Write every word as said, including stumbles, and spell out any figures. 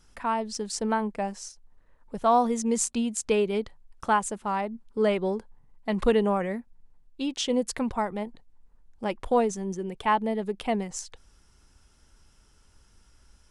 archives of Simancas, with all his misdeeds dated, classified, labeled, and put in order, each in its compartment, like poisons in the cabinet of a chemist.